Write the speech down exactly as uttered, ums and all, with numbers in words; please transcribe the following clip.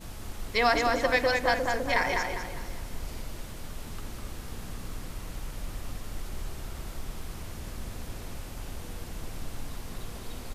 Eu acho que você vai gostar dessa viagem.